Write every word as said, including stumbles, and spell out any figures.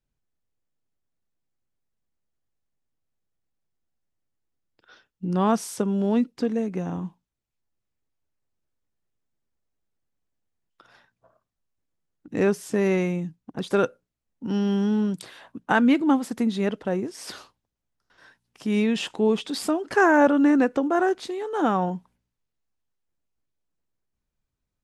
Nossa, muito legal. Eu sei. Astra... Hum, amigo, mas você tem dinheiro para isso? Que os custos são caros, né? Não é tão baratinho, não.